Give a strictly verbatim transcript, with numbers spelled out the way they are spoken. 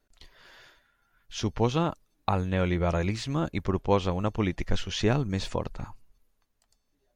S'oposa al neoliberalisme i proposa una política social més forta.